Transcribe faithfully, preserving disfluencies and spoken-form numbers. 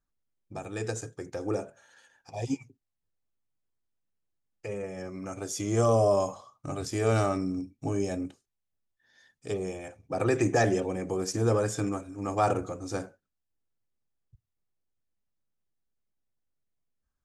Barletta es espectacular. Ahí eh, nos recibió, nos recibieron muy bien. Eh, Barletta Italia, pone, porque si no te aparecen unos, unos barcos, no sé.